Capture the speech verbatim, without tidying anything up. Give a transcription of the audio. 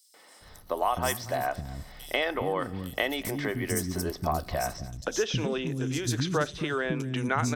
the Lot Hype staff, and or any contributors to this podcast. Additionally, the views expressed herein do not